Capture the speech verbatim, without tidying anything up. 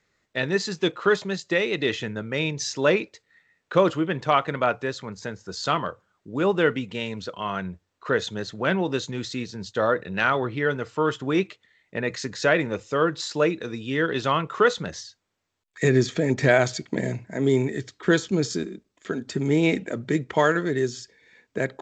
And this is the Christmas Day edition, the main slate. Coach, we've been talking about this one since the summer. Will there be games on Christmas? When will this new season start? And now we're here in the first week, and it's exciting. The third slate of the year is on Christmas. It is fantastic, man. I mean, it's Christmas. For, to me, a big part of it is that